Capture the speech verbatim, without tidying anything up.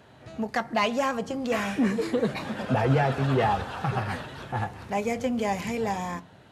Một cặp đại gia và chân dài. Đại gia chân dài. Đại gia chân dài hay là